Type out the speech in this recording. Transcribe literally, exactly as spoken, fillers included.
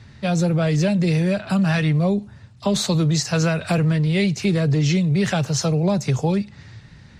ئازەربایجان دەیەوێ ئەم هەریمە و ئەو سەد و بیست هەزار ئەرمەنیەی تێدا دەژین بیخاتە سەر وڵاتی خۆی